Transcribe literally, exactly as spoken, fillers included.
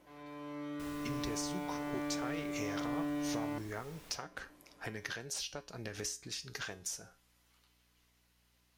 In der Sukhothai-Ära war Muang Tak eine Grenzstadt an der westlichen Grenze.